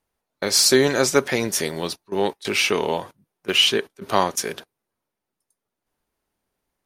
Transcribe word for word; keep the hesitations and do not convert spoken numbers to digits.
As soon as the painting was brought to shore, the ship departed.